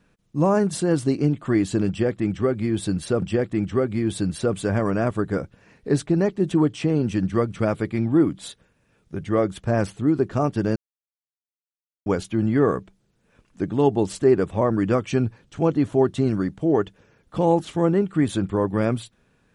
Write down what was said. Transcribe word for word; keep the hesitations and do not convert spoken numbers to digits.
Line says the increase in injecting drug use in subjecting drug use in sub-Saharan Africa is connected to a change in drug trafficking routes. The drugs pass through the continent Western Europe. The Global State of Harm Reduction twenty fourteen report calls for an increase in programs